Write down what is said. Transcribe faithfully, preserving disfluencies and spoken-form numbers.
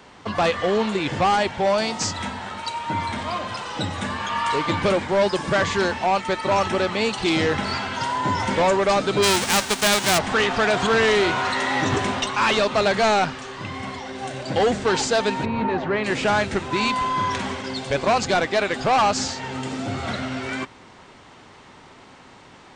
By only five points. They can put a world of pressure on Petron with a make here. Norwood on the move. Out to Belga. Free for the three. Ayaw talaga. zero for seventeen is rain or shine from deep. Petron's got to get it across.